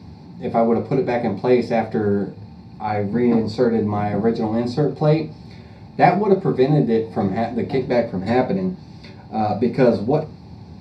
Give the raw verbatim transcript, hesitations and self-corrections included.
if I would have put it back in place after I reinserted my original insert plate, that would have prevented it from ha the kickback from happening, uh, because what